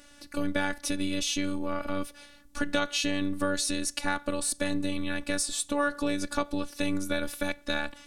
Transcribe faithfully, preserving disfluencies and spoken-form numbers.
going back to the issue of production versus capital spending, and I guess historically there's a couple of things that affect that.